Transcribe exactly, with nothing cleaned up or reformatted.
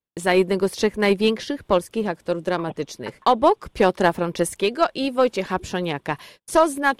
za jednego z trzech największych polskich aktorów dramatycznych. Obok Piotra Franceskiego i Wojciecha Przoniaka. Co znaczy